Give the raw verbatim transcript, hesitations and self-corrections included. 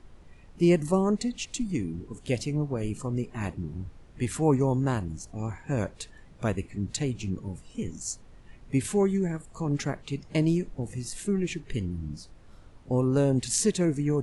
The advantage to you of getting away from the Admiral before your manners are hurt by the contagion of his, before you have contracted any of his foolish opinions, or learned to sit over your